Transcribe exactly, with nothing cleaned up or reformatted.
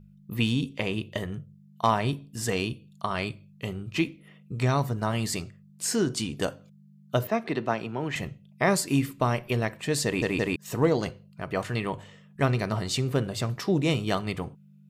V A N I Z I N G galvanizing 刺激的 affected by emotion as if by electricity thrilling 啊，表示那种让你感到很兴奋的，像触电一样那种